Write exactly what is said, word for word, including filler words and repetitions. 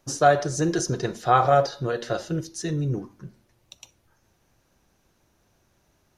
Seite sind es mit dem Fahrrad nur etwa fünfzehn Minuten.